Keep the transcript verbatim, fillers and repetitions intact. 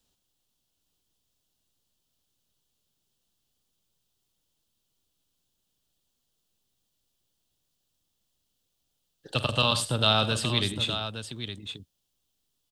È stata tosta da, da seguire, dici? Da seguire, dici?